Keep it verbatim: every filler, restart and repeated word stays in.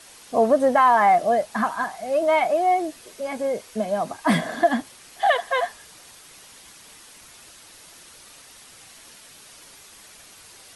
我不知道哎、我好啊，应该应该应该是没有吧？